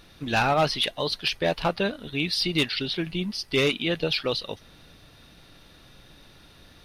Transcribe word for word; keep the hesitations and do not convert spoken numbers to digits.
Lara sich ausgesperrt hatte, rief sie den Schlüsseldienst, der ihr das Schloss aufmachte.